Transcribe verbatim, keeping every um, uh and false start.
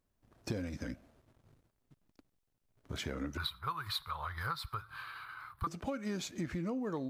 to anything. Unless you have an invisibility spell, I guess. But, but the point is, if you know where to